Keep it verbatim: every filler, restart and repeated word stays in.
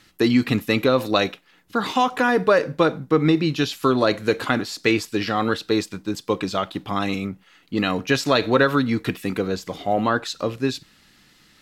that you can think of, like for Hawkeye, but but but maybe just for like the kind of space, the genre space that this book is occupying, you know, just like whatever you could think of as the hallmarks of this.